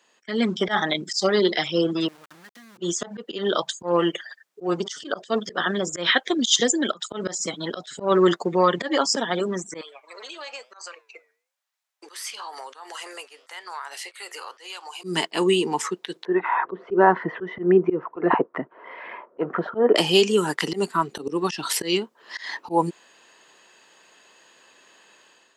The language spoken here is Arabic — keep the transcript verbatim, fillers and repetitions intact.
اتكلم كده عن انفصال الأهالي وعامةً بيسبب إيه للأطفال، وبتشوفي الأطفال بتبقى عاملة إزاي؟ حتى مش لازم الأطفال بس يعني الأطفال والكبار ده بيأثّر عليهم إزاي؟ يعني قولي لي وجهة نظرِك كده. بُصّي، هو موضوع مهم جدًا، وعلى فكرة دي قضية مهمة أوي المفروض تطرح بُصّي بقى في السوشيال ميديا وفي كل حتة. انفصال الأهالي وهاكلمِك عن تجربة شخصية، هو